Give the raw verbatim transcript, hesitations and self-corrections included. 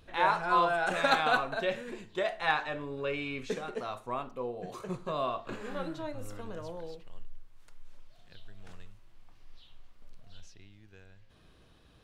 Out of town. Get, get out and leave. Shut the front door. I'm not enjoying this film at all. Every morning. And I see you there.